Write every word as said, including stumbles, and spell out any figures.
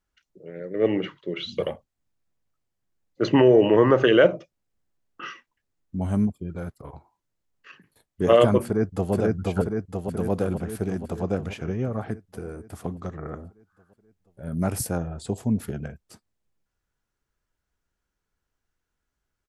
غالبا ما شفتوش الصراحة. اسمه مهمة في إيلات. مهم في ولايات اه اه بيحكي عن خد. فرقة ضفادع فرقة ضفادع الب- فرقة ضفادع بشرية راحت آه، تفجر آه، مرسى سفن في إيلات.